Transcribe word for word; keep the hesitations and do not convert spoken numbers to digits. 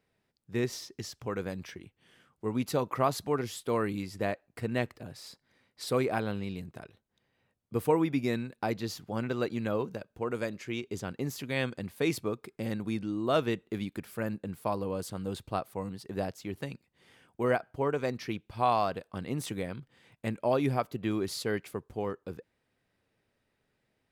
This is Port of Entry, where we tell cross-border stories that connect us. Soy Alan Lilienthal. Before we begin, I just wanted to let you know that Port of Entry is on Instagram and Facebook, and we'd love it if you could friend and follow us on those platforms if that's your thing. We're at Port of Entry Pod on Instagram, and all you have to do is search for Port of